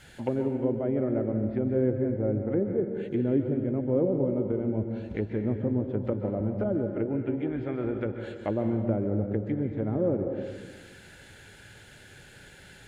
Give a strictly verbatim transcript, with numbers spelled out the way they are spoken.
A poner un compañero en la Comisión de Defensa del Frente y nos dicen que no podemos porque no tenemos, este, no somos sector parlamentario. Pregunto, ¿quiénes son los sectores parlamentarios? Los que tienen senadores.